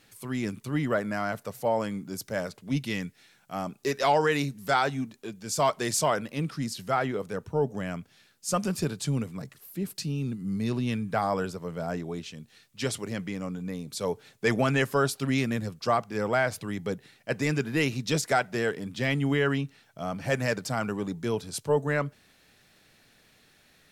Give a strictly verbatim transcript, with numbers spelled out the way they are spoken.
three and three right now after falling this past weekend. Um, it already valued, they saw, they saw an increased value of their program, something to the tune of like fifteen million dollars of evaluation just with him being on the name. So they won their first three and then have dropped their last three. But at the end of the day, he just got there in January, um, hadn't had the time to really build his program.